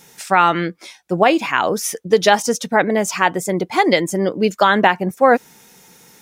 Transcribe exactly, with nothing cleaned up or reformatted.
from the White House, the Justice Department has had this independence, and we've gone back and forth.